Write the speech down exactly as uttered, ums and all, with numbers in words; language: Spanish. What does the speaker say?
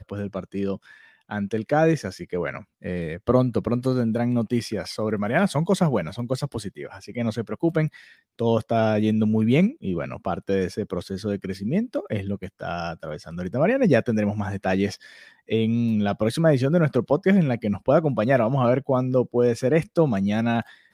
después del partido ante el Cádiz, así que bueno, eh, pronto, pronto tendrán noticias sobre Mariana. Son cosas buenas, son cosas positivas, así que no se preocupen, todo está yendo muy bien y bueno, parte de ese proceso de crecimiento es lo que está atravesando ahorita Mariana. Ya tendremos más detalles en la próxima edición de nuestro podcast en la que nos pueda acompañar. Vamos a ver cuándo puede ser esto. Mañana